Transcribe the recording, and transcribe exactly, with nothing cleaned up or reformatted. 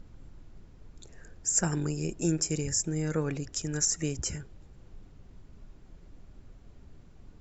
самые интересные ролики на свете